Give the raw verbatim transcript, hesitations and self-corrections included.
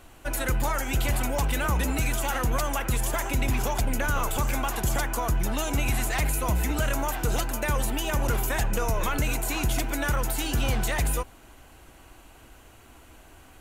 To the party, we catch him walking out. The niggas try to run like this track and then we hawk him down. Talking about the track off, you little niggas just act off. You let him off the hook, if that was me, I would've fat dog. My nigga T tripping out on T getting jacked. So